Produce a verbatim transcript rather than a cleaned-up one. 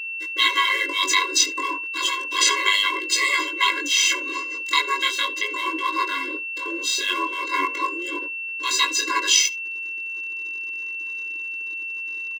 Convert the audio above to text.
面对遇到这样的情况，他说好像没有这样那么凶。但他就是有听过很多他的同事或他的朋友，或甚至他的学